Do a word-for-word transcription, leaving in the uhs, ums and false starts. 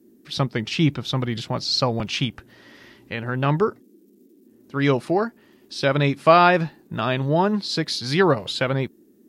for something cheap if somebody just wants to sell one cheap. And her number, three oh four, seven eight five, nine one six zero. seven eight